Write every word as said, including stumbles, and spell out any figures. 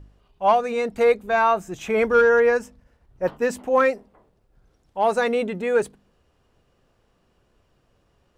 all the intake valves, the chamber areas. At this point, all I need to do is